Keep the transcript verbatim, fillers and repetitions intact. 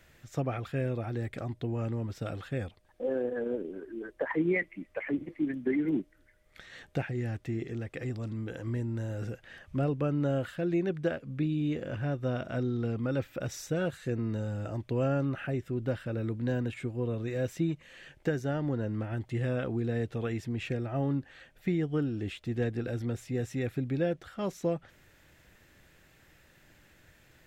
صباح الخير عليك أنطوان ومساء الخير. أه تحياتي تحياتي من بيروت. تحياتي لك أيضا من ملبن. خلي نبدأ بهذا الملف الساخن أنطوان، حيث دخل لبنان الشغور الرئاسي تزامنا مع انتهاء ولاية الرئيس ميشيل عون في ظل اشتداد الأزمة السياسية في البلاد، خاصة